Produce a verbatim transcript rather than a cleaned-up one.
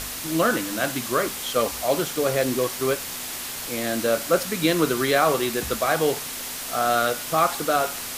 learning, and that'd be great. So I'll just go ahead and go through it. And uh, let's begin with the reality that the Bible uh, talks about